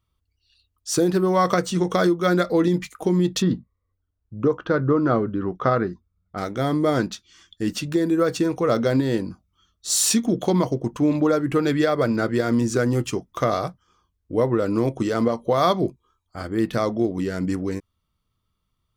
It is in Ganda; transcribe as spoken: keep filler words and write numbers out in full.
Ssentebe w'akakiiko ka Uganda Olympic Committee Doctor Donald Lukare agamba nti ekigendererwa ky'enkolagana eno si kukoma ku kutumbula bitone by'abannabyamizannyo kyokka wabula n'okuyamba kw'abo abeetaaga obuyambi bwe